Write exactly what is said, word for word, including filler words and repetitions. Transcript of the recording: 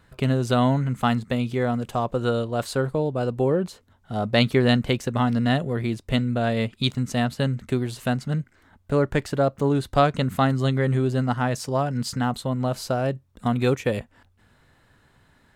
into the zone and finds Bankier on the top of the left circle by the boards. Uh, Bankier then takes it behind the net where he's pinned by Ethan Sampson, Cougars defenseman. Pillar picks it up, the loose puck, and finds Lindgren, who is in the high slot, and snaps one left side on Gauthier.